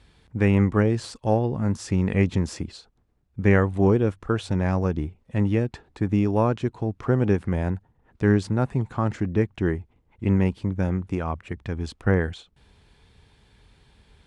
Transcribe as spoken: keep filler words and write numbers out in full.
They embrace all unseen agencies. They are void of personality, and yet, to the illogical primitive man, there is nothing contradictory in making them the object of his prayers.